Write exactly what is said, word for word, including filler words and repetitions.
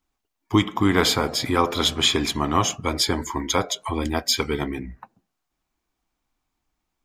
Vuit cuirassats i altres vaixells menors van ser enfonsats o danyats severament.